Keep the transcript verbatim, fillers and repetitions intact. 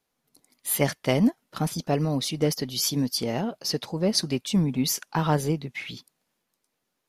Certaines, principalement au sud-est du cimetière, se trouvaient sous des tumulus arasés depuis.